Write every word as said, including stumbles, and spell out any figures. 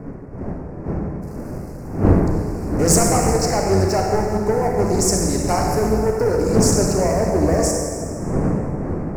Exatamente, Camila, de acordo com a polícia militar, foi o motorista de uma ambulância